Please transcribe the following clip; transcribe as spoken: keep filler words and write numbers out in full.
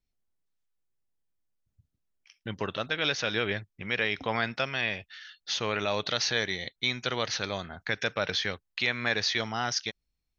Lo importante es que le salió bien. Y mira, y coméntame sobre la otra serie, Inter Barcelona. ¿Qué te pareció? ¿Quién mereció más? ¿Quién?